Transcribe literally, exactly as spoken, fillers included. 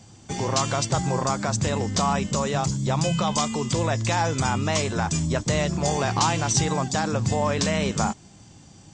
Kun rakastat mun rakastelutaitoja ja mukava kun tulet käymään meillä ja teet mulle aina silloin tällöin voi leivä.